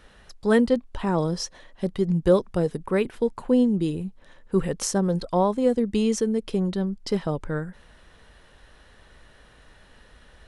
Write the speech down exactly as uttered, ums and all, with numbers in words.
splendid palace had been built by the grateful queen bee, who had summoned all the other bees in the kingdom to help her.